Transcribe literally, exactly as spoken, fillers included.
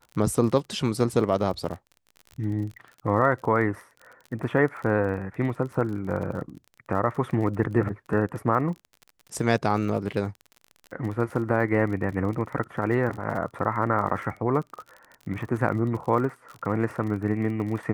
ما استلطفتش المسلسل اللي بعدها بصراحة. مم. هو رأيك كويس. انت شايف آه، في مسلسل آه، تعرفه اسمه دير ديفل، تسمع عنه؟ سمعت عنه قبل كده. المسلسل ده جامد يعني، لو انت متفرجتش عليه آه، بصراحة انا ارشحهولك، مش هتزهق منه خالص، وكمان لسه منزلين منه موسم